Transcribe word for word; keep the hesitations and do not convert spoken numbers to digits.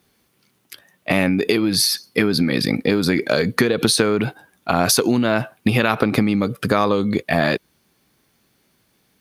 And it was it was amazing. It was a, a good episode. Uh, sa una, nahirapan kami mag-Tagalog at